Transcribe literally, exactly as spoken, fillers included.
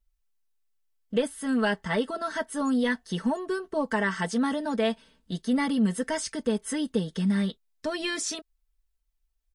レッスンはタイ語の発音や基本文法から始まるので、いきなり難しくてついていけないという心